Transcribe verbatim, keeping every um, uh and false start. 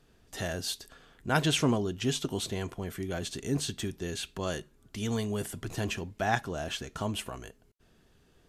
test, not just from a logistical standpoint for you guys to institute this, but dealing with the potential backlash that comes from it.